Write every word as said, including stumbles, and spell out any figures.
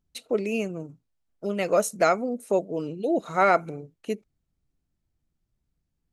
Masculino, o negócio dava um fogo no rabo que